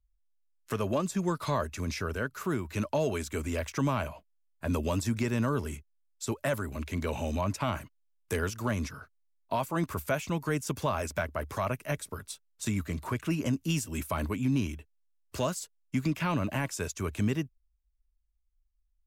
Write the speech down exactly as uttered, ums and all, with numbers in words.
For the ones who work hard to ensure their crew can always go the extra mile, and the ones who get in early so everyone can go home on time, there's Grainger, offering professional-grade supplies backed by product experts so you can quickly and easily find what you need. Plus, you can count on access to a committed